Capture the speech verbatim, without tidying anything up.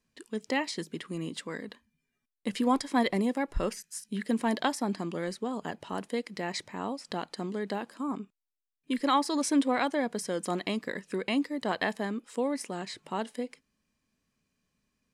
with dashes between each word. If you want to find any of our posts, you can find us on Tumblr as well at podfic dash pals dot tumblr dot com. You can also listen to our other episodes on Anchor through anchor dot f m forward slash podfic